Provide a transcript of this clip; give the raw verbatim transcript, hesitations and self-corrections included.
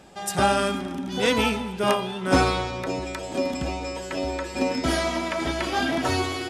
تن نمیدانم